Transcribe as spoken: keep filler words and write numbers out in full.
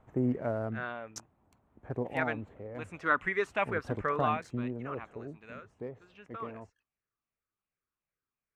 the um, um, pedal if you arms haven't here. Listened to our previous stuff, we have some prologues, but you don't have to listen to those. This, those are just bonus.